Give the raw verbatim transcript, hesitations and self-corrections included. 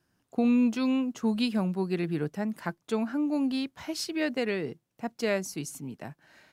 공중 조기 경보기를 비롯한 각종 항공기 팔십여 대를 탑재할 수 있습니다.